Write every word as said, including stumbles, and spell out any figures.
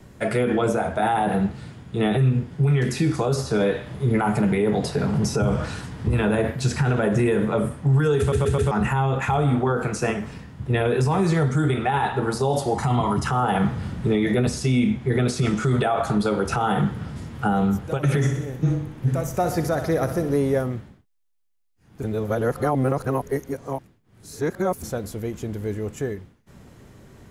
that good? Was that bad? And, you know, and when you're too close to it, you're not going to be able to. And so, you know, that just kind of idea of, of really focusing on how, how you work and saying, you know, as long as you're improving that, the results will come over time. You know, you're going to see, you're going to see improved outcomes over time. Um, but if you're, that's, that's exactly it. I think the, um, the sense of each individual tune.